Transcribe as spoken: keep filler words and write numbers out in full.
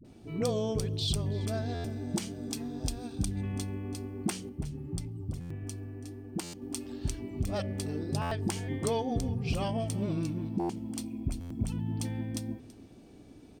know it's alright. But life goes on.